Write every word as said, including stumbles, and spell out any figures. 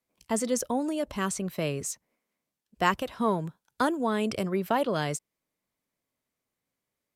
as it is only a passing phase. Back at home, unwind and revitalize